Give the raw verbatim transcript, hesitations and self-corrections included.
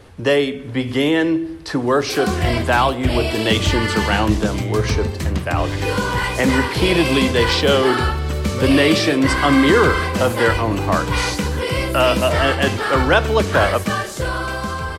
They began to worship and value what the nations around them worshiped and valued. And repeatedly they showed the nations a mirror of their own hearts, uh, a, a, a replica of